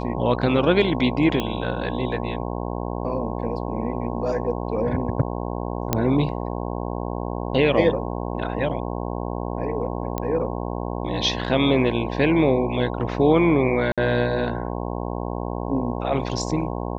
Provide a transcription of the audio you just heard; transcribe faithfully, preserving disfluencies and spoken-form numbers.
هو كان الراجل اللي بيدير ال- الليلة دي يعني. اه كان اسمه ايه بهجت وهاني. فاهمني؟ حيرة. حيرة. يا حيرة. ايوه حيرة. ماشي، خمن الفيلم وميكروفون و آه، مم. علم فلسطين.